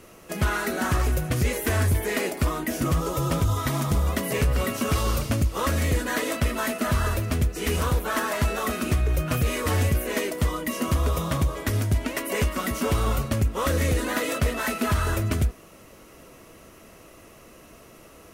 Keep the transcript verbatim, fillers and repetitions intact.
My life, Jesus take control, take control. Only you now, you be my God, Jehovah Elohim. I feel when take control, take control. Only you now, you be my God.